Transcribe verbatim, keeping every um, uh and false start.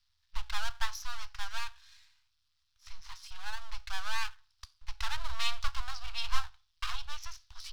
a cada paso, de cada sensación, de cada, de cada momento que hemos vivido. Hay veces